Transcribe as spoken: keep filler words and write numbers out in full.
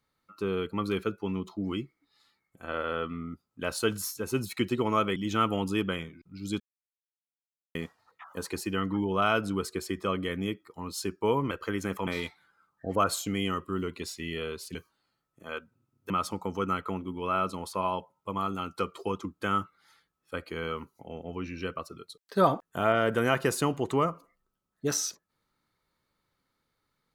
euh, comment vous avez fait pour nous trouver. Euh, la, seule, la seule difficulté qu'on a avec les gens vont dire, ben, je vous ai trouvé. Est-ce que c'est d'un Google Ads ou est-ce que c'est organique? On ne le sait pas, mais après les informations, on va assumer un peu là, que c'est, euh, c'est là. Euh, d'informations qu'on voit dans le compte Google Ads, on sort pas mal dans le top trois tout le temps. Fait que euh, on, on va juger à partir de ça. C'est bon. Euh, dernière question pour toi. Yes.